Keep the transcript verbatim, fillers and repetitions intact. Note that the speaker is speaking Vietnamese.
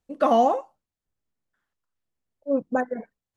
Có. Ừ, bài